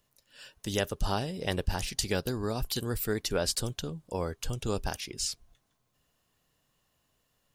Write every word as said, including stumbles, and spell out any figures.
The Yavapai and Apache together were often referred to as Tonto or Tonto Apaches.